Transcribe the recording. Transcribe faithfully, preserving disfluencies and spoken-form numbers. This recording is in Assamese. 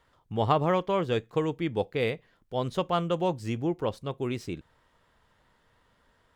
মহাভাৰতৰ যক্ষৰূপী বকে পঞ্চপাণ্ডৱক যিবোৰ প্ৰশ্ন কৰিছিল